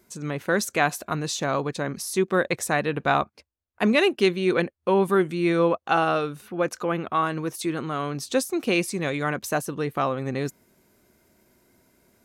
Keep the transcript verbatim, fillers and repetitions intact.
This is my first guest on the show, which I'm super excited about. I'm going to give you an overview of what's going on with student loans, just in case, you know, you aren't obsessively following the news.